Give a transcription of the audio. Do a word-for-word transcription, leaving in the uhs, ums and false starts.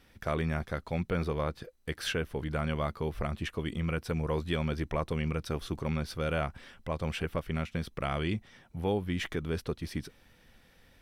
Kaliňáka kompenzovať ex-šéfovi daňovákov Františkovi Imrecemu rozdiel medzi platom Imreceho v súkromnej sfére a platom šéfa finančnej správy vo výške dvesto tisíc.